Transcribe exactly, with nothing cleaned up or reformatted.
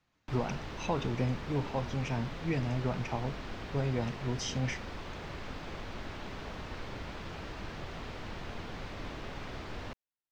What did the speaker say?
阮，号九真，又号金山，越南阮朝官员，如清史。